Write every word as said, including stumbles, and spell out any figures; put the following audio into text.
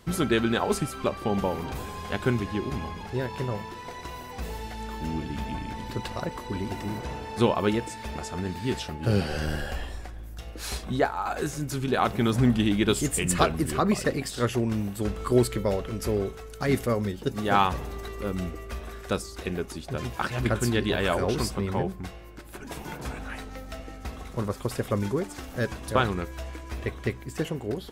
Und der will eine Aussichtsplattform bauen. Ja, können wir hier oben machen. Ja, genau. Coole Idee. Total coole Idee. So, aber jetzt, was haben denn die jetzt schon wieder? Äh. Ja, es sind zu viele Artgenossen im Gehege, das Jetzt, jetzt, jetzt habe ich es ja extra schon so groß gebaut und so eiförmig. Ja, ähm, das ändert sich dann. Ach ja, wir können ja die Eier auch schon verkaufen. fünfhundert. Und was kostet der Flamingo jetzt? Äh, zweihundert. Der, der, ist der schon groß?